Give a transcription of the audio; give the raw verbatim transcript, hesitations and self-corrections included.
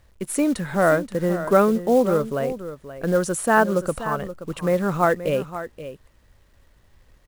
It seemed to her that it had grown older of late, and there was a sad look upon it, which made her heart ache.